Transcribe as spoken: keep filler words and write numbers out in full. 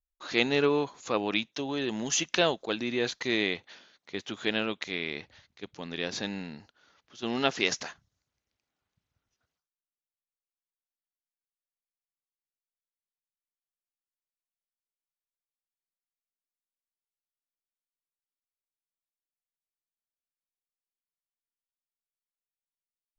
género favorito, güey, de música? ¿O cuál dirías que, que es tu género que, que pondrías en, pues, en una fiesta?